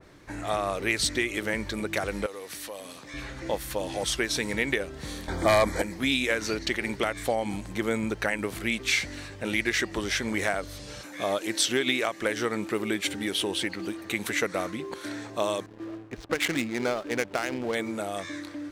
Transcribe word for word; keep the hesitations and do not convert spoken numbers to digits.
uh, race day event in the calendar of uh, of uh, horse racing in India, um, and we as a ticketing platform, given the kind of reach and leadership position we have, uh, it's really our pleasure and privilege to be associated with the Kingfisher Derby, uh, especially in a in a time when uh,